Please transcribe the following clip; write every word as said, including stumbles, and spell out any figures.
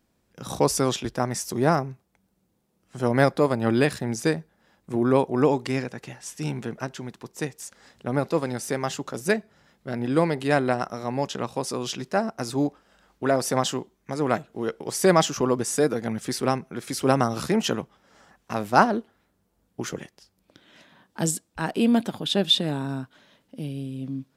חוסר שליטה מסוים, ואומר, טוב, אני הולך עם זה, והוא לא, הוא לא אוגר את הכעסים, ועד שהוא מתפוצץ, לא אומר, טוב, אני עושה משהו כזה, ואני לא מגיע לרמות של החוסר שליטה, אז הוא אולי עושה משהו, מה זה אולי? הוא עושה משהו שהוא לא בסדר, גם לפי סולם, לפי סולם הערכים שלו, אבל הוא שולט. אז האם אתה חושב